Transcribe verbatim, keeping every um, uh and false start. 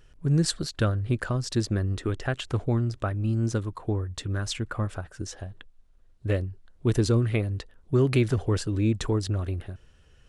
When this was done, he caused his men to attach the horns by means of a cord to Master Carfax's head. Then, with his own hand, Will gave the horse a lead towards Nottingham.